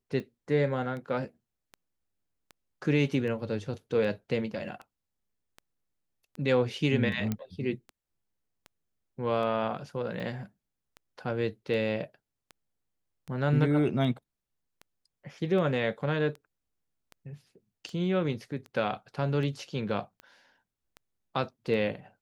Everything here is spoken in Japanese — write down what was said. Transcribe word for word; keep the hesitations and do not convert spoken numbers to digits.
てって、まあなんか、クリエイティブなことをちょっとやってみたいな。で、お昼目、うんうん、お昼は、そうだね、食べて、まあなんだか、昼何か昼はね、この間、金曜日に作ったタンドリーチキンがあって、